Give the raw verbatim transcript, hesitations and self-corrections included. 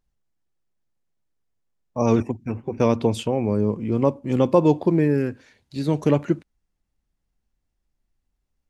Ah oui, faut faire, faut faire attention. Bon, il y en a, il y en a pas beaucoup, mais disons que la plupart.